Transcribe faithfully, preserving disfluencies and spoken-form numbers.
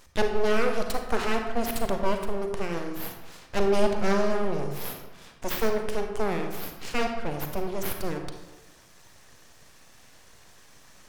And now he took the high priesthood away from the cows, and made Aaron, the son of Kenthorus, high priest in his stead.